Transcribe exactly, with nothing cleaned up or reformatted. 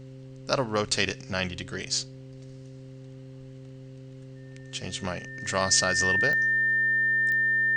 That'll rotate it ninety degrees. Change my draw size a little bit.